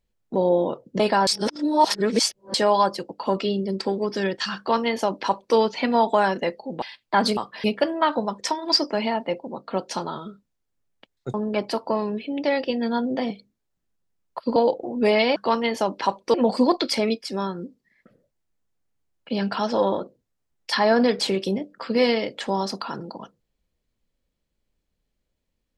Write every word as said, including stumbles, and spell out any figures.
뭐 내가 너무 어렵게 지어가지고 거기 있는 도구들을 다 꺼내서 밥도 해 먹어야 되고 막 나중에 막 이게 끝나고 막 청소도 해야 되고 막 그렇잖아. 그런 게 조금 힘들기는 한데 그거 외에 꺼내서 밥도 뭐 그것도 재밌지만 그냥 가서 자연을 즐기는 그게 좋아서 가는 것 같아.